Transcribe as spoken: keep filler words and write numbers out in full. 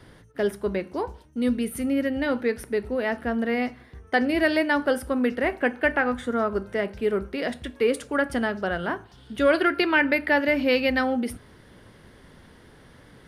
ಕಲಿಸ್ಕೋಬೇಕು. ನೀವು ಬಿಸಿ ನೀರನ್ನೇ ಉಪಯೋಗಿಸ್ಬೇಕು, ಯಾಕಂದರೆ ತಣ್ಣೀರಲ್ಲೇ ನಾವು ಕಲಿಸ್ಕೊಂಡ್ಬಿಟ್ರೆ ಕಟ್ ಕಟ್ ಆಗೋಕ್ಕೆ ಶುರು ಆಗುತ್ತೆ ಅಕ್ಕಿ ರೊಟ್ಟಿ, ಅಷ್ಟು ಟೇಸ್ಟ್ ಕೂಡ ಚೆನ್ನಾಗಿ ಬರಲ್ಲ. ಜೋಳದ ರೊಟ್ಟಿ ಮಾಡಬೇಕಾದ್ರೆ ಹೇಗೆ ನಾವು ಬಿಸಿ